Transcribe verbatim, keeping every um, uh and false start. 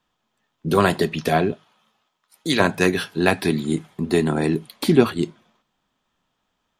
Dans la capitale, il intègre l'atelier de Noël Quillerier.